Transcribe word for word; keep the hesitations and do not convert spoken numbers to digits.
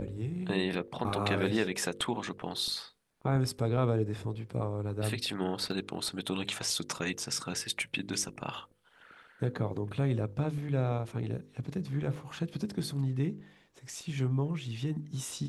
Et il va prendre ton Ah cavalier avec oui. sa tour, je pense. Ouais, mais c'est pas grave, elle est défendue par euh, la dame. Effectivement, ça dépend. Ça m'étonnerait qu'il fasse ce trade, ça serait assez stupide de sa part. D'accord, donc là, il a pas vu la... Enfin, il a, il a peut-être vu la fourchette. Peut-être que son idée, c'est que si je mange, ils viennent ici.